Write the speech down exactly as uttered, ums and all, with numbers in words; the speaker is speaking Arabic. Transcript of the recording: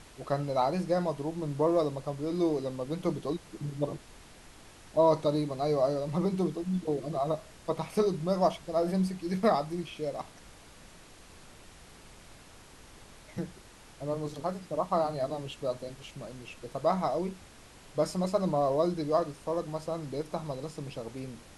وكان العريس جاي مضروب من بره لما كان بيقول له، لما بنته بتقول له، اه تقريبا ايوه ايوه، لما بنته بتقول له انا انا فتحت له دماغه عشان كان عايز يمسك ايدي ويعديني الشارع. انا المسلسلات الصراحه يعني انا مش بت... مش مش بتابعها قوي. بس مثلا لما والدي بيقعد يتفرج مثلا بيفتح مدرسه المشاغبين،